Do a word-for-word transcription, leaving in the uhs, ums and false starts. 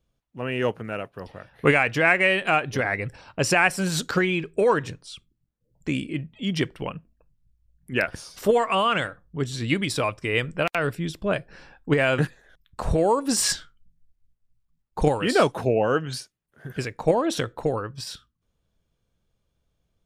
Let me open that up real quick. We got Dragon, uh, Dragon, Assassin's Creed Origins, the e Egypt one. Yes. For Honor, which is a Ubisoft game that I refuse to play. We have Corvs. Chorus. You know Corvs. Is it Chorus or Corvs?